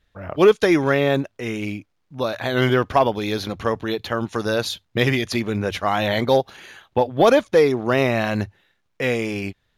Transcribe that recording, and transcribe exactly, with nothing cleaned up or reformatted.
route. What if they ran a, I mean, there probably is an appropriate term for this. Maybe it's even the triangle. But what if they ran a